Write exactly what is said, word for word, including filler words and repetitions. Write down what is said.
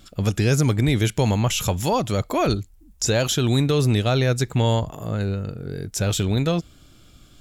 אבל תראה איזה מגניב, יש פה ממש שכבות והכל. צייר של ווינדוס נראה לי עד זה כמו צייר של ווינדוס.